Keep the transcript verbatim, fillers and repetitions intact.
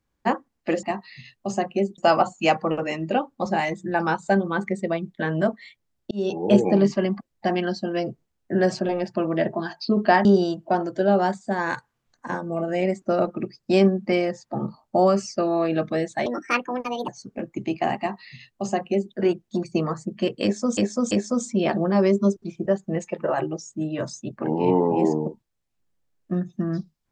fresca, o sea que está vacía por dentro, o sea, es la masa nomás que se va inflando y esto le Oh, suelen, también lo suelen, lo suelen espolvorear con azúcar y cuando tú lo vas a, a morder es todo crujiente, esponjoso y lo puedes ahí mojar con una bebida súper típica de acá, o sea que es riquísimo, así que eso, eso, eso si alguna vez nos visitas tienes que probarlo sí o sí porque es... oh. Ujú.